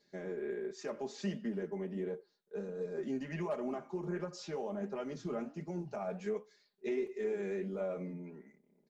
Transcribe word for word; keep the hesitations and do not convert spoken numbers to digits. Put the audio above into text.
eh, sia possibile, come dire, eh, individuare una correlazione tra la misura anticontagio e eh, il, um,